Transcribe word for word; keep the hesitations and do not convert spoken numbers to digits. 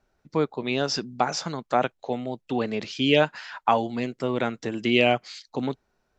tipo de comidas vas a notar cómo tu energía aumenta durante el día, cómo